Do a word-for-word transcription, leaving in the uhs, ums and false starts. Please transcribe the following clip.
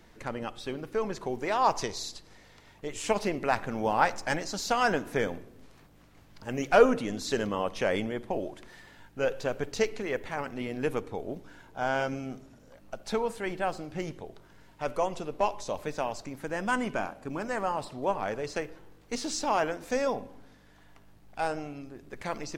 coming up soon. The film is called The Artist. It's shot in black and white, and it's a silent film. And the Odeon cinema chain report that, uh, particularly apparently in Liverpool, um, two or three dozen people have gone to the box office asking for their money back. And when they're asked why, they say, it's a silent film. And the company said,